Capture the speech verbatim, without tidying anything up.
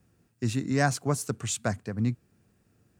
is you, you ask, what's the perspective? And you